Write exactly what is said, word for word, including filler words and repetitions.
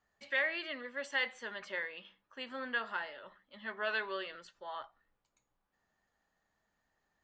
She is buried in Riverside Cemetery, Cleveland, Ohio, in her brother William's plot.